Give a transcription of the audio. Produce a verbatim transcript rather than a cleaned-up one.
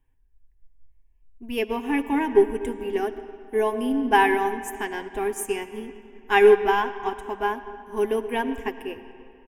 ব্যৱহাৰ কৰা বহুতো বিলত ৰঙীন বা ৰং স্থানান্তৰ চিয়াঁহী আৰু বা অথবা হলোগ্ৰাম থাকে।